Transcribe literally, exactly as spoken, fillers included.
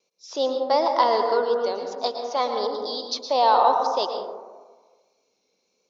Simple algorithms examine each pair of segments.